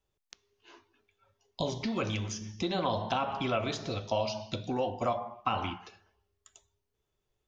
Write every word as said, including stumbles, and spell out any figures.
Els juvenils tenen el cap i la resta de cos de color groc pàl·lid.